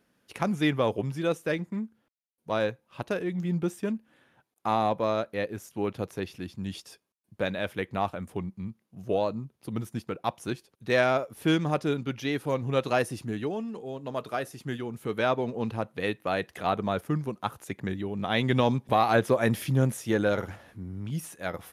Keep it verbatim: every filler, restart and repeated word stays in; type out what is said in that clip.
ich kann sehen, warum sie das denken, weil hat er irgendwie ein bisschen, aber er ist wohl tatsächlich nicht Ben Affleck nachempfunden worden, zumindest nicht mit Absicht. Der Film hatte ein Budget von hundertdreißig Millionen und nochmal dreißig Millionen für Werbung und hat weltweit gerade mal fünfundachtzig Millionen eingenommen. War also ein finanzieller Mieserfolg.